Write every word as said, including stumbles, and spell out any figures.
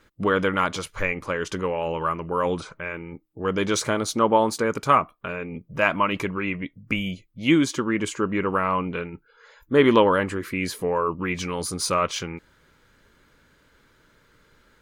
where they're not just paying players to go all around the world, and where they just kind of snowball and stay at the top. And that money could re- be used to redistribute around, and maybe lower entry fees for regionals and such. And